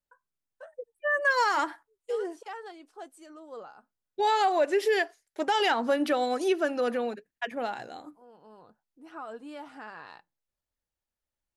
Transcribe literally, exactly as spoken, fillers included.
天呐！就是天呐，你破纪录了！哇，我就是不到两分钟，一分多钟我就猜出来了。嗯嗯，你好厉害！